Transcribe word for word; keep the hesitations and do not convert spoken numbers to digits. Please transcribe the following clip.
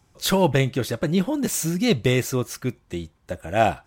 超勉強して、やっぱり日本ですげえベースを作っていったから、